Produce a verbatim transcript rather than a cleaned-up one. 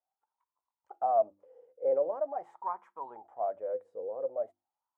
Um, and a lot of my scratch building projects, a lot of my